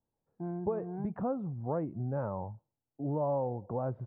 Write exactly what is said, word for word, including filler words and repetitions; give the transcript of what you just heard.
Mm-hmm. But because right now, low glasses